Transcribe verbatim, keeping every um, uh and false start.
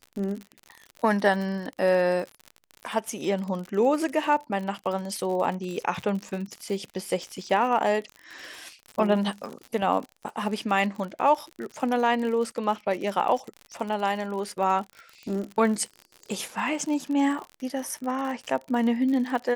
Mhm. Und dann äh, hat sie ihren Hund Lose gehabt. Meine Nachbarin ist so an die achtundfünfzig bis sechzig Jahre alt. Und dann, genau, habe ich meinen Hund auch von alleine losgemacht, weil ihre auch von alleine los war. Mhm. Und ich weiß nicht mehr, wie das war. Ich glaube, meine Hündin hatte